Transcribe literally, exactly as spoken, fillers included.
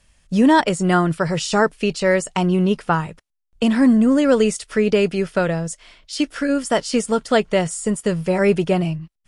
Yuna is known for her sharp features and unique vibe. In her newly released pre-debut photos, she proves that she's looked like this since the very beginning.